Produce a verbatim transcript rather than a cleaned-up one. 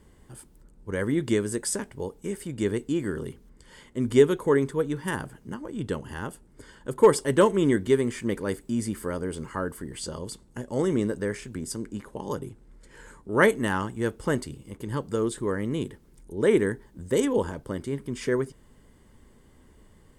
Whatever you give is acceptable if you give it eagerly. And give according to what you have, not what you don't have. Of course, I don't mean your giving should make life easy for others and hard for yourselves. I only mean that there should be some equality. Right now, you have plenty and can help those who are in need. Later, they will have plenty and can share with you.